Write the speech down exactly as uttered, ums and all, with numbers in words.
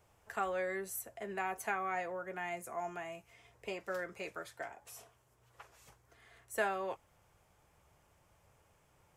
colors, and that's how I organize all my paper and paper scraps. So